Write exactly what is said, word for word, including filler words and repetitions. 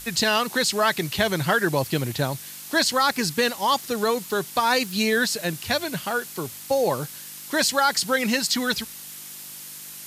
to town. Chris Rock and Kevin Hart are both coming to town. Chris Rock has been off the road for five years and Kevin Hart for four. Chris Rock's bringing his tour through